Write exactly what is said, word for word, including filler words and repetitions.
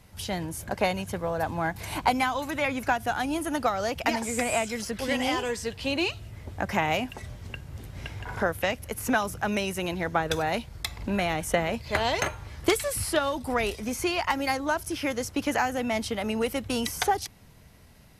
Okay, I need to roll it out more. And now over there, you've got the onions and the garlic, and yes. then you're going to add your zucchini. We're going to add our zucchini. Okay. Perfect. It smells amazing in here, by the way, may I say. Okay. This is so great. You see, I mean, I love to hear this because, as I mentioned, I mean, with it being such